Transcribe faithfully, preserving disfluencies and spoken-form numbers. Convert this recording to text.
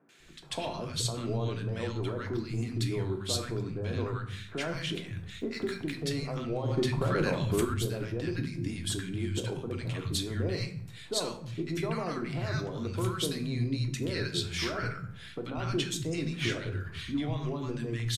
Toss unwanted mail directly into your recycling bin or trash can. It could contain unwanted credit offers that identity thieves could use to open accounts in your name. So, if you don't already have one, the first thing you need to get is a shredder. But not just any shredder. You want one that makes